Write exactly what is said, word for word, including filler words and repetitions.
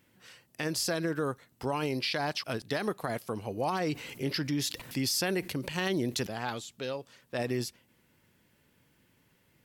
And Senator Brian Schatz, a Democrat from Hawaii, introduced the Senate companion to the House bill that is